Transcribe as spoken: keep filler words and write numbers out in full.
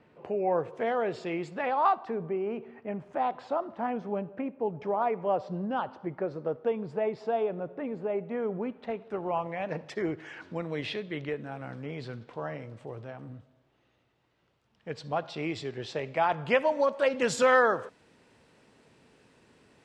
poor Pharisees. They ought to be. In fact, sometimes when people drive us nuts because of the things they say and the things they do, we take the wrong attitude when we should be getting on our knees and praying for them. It's much easier to say, God, give them what they deserve.